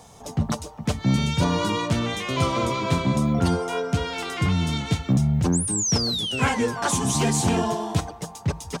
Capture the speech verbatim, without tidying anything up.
Radio Association.